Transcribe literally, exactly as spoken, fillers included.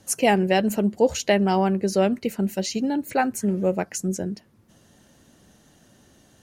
Die Ortskerne werden von Bruchsteinmauern gesäumt, die von verschiedenen Pflanzen bewachsen sind.